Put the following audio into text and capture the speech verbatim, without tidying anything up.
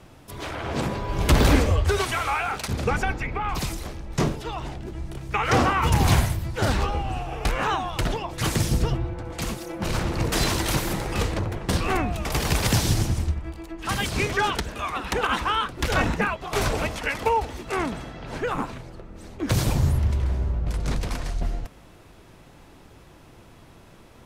蜘蛛侠来了，拿上警报！打掉他！ 他们急着打他，他架不住我们全部。